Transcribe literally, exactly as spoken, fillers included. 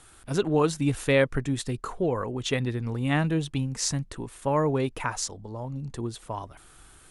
As it was, the affair produced a quarrel which ended in Leander's being sent to a faraway castle belonging to his father.